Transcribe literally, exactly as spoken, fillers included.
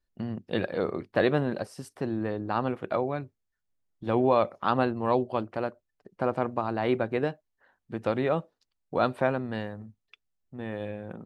مم. ال- تقريبا الاسيست اللي اللي عمله في الاول، اللي هو عمل مراوغه لثلاث ثلاث اربع لعيبه كده بطريقه، وقام فعلا م... م...